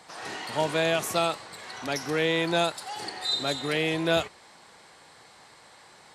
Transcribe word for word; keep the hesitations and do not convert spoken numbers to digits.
Renverse. McGreen. McGreen.